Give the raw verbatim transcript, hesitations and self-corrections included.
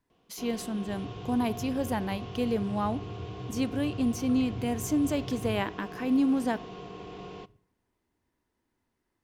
एस'सिएशनजों गनायथि होजानाय गेलेमुआव जिब्रै इन्सिनि देरसिन जायखिजाया आखाइनि मुजा